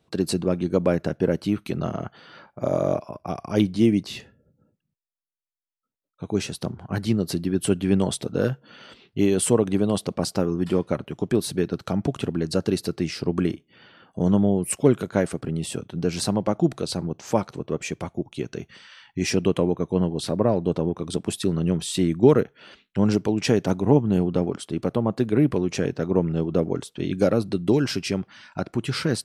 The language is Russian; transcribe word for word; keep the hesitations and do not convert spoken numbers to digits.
тридцать два гигабайта оперативки на э, ай девять, какой сейчас там, одиннадцать девятьсот девяносто, да? И сорок девяносто поставил видеокарту и купил себе этот компьютер, блядь, за триста тысяч рублей. Он ему сколько кайфа принесет. Даже сама покупка, сам вот факт вот вообще покупки этой, еще до того, как он его собрал, до того, как запустил на нем все игры, он же получает огромное удовольствие. И потом от игры получает огромное удовольствие. И гораздо дольше, чем от путешествия.